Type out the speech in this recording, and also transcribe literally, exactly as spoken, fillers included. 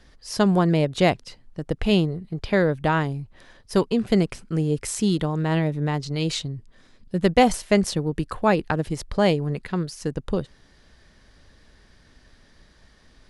Someone may object that the pain and terror of dying so infinitely exceed all manner of imagination, that the best fencer will be quite out of his play when it comes to the push.